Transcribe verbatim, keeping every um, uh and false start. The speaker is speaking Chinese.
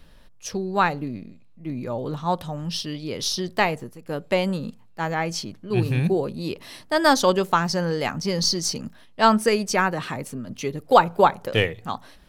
出外旅旅游，然后同时也是带着这个 Benny 大家一起露营过夜、嗯、但那时候就发生了两件事情，让这一家的孩子们觉得怪怪的。对、哦、